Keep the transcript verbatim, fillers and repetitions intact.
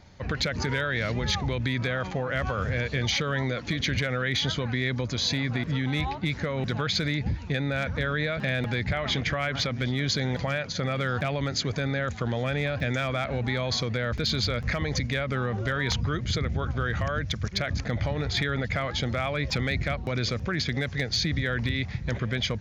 a protected area, which will be there forever, ensuring that future generations will be able to see the unique eco-diversity in that area. And the Cowichan tribes have been using plants and other elements within there for millennia, and now that will be also there. This is a coming together of various groups that have worked very hard to protect components here in the Cowichan Valley to make up what is a pretty significant C V R D and provincial